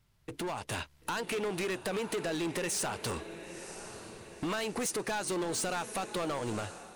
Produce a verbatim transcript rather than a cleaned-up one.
effettuata, anche non direttamente dall'interessato. Ma in questo caso non sarà affatto anonima.